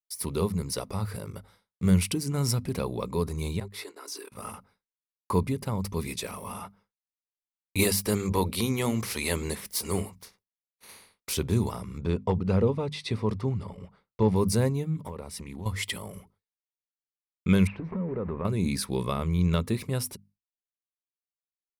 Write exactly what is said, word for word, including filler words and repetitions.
Z cudownym zapachem mężczyzna zapytał łagodnie, jak się nazywa. Kobieta odpowiedziała: jestem boginią przyjemnych cnót. Przybyłam, by obdarować cię fortuną, powodzeniem oraz miłością. Mężczyzna uradowany jej słowami natychmiast